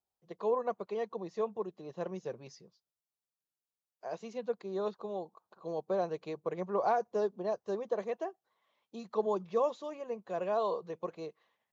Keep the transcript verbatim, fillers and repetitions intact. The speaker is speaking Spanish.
te cobro una pequeña comisión por utilizar mis servicios. Así siento que ellos como, como operan, de que, por ejemplo, ah, te doy, mira, te doy mi tarjeta, y como yo soy el encargado de, porque